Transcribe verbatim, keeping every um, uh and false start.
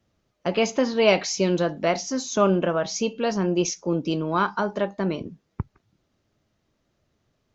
Aquestes reaccions adverses són reversibles en discontinuar el tractament.